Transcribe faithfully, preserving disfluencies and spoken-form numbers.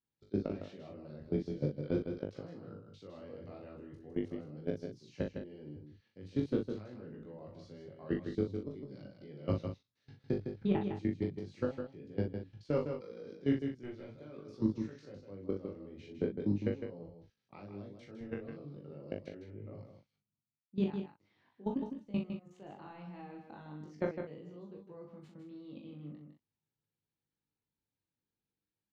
It's actually automatically set a a timer, so I about every forty-five minutes, it's checking in. It's just a timer to go off to say, "Are you still doing that?" You know? Yeah. 'Cause you get distracted, and so, uh, there's there's I've got some tricks I play with automation, but in general, I like turning it on and I like turning it off. Yeah. One of the things that I have, um, discovered that is a little bit broken for me in